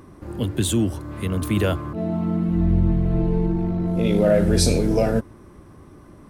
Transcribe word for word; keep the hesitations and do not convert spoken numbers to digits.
und Besuch hin und wieder. Anywhere I've recently learned.